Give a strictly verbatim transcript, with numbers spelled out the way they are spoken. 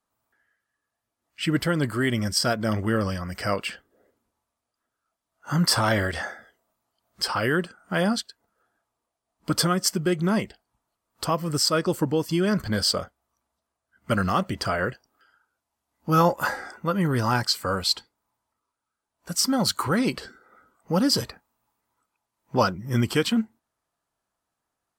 She returned the greeting and sat down wearily on the couch. I'm tired. Tired? I asked. But tonight's the big night. Top of the cycle for both you and Panissa. Better not be tired. Well, let me relax first. That smells great. What is it? What, in the kitchen?